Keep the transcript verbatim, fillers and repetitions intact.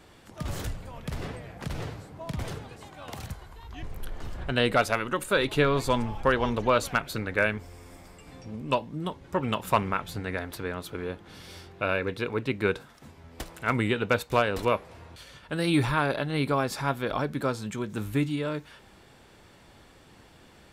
And there you guys have it. We dropped thirty kills on probably one of the worst maps in the game. Not, not, probably not fun maps in the game, to be honest with you. Uh, we did, we did good, and we get the best play as well. And there you have, and there you guys have it. I hope you guys enjoyed the video.